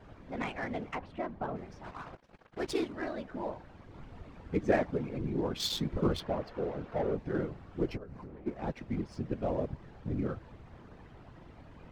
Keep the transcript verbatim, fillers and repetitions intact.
then I earn an extra bonus allowance, which is really cool. Exactly, and you are super responsible and follow through, which are great attributes to develop when you're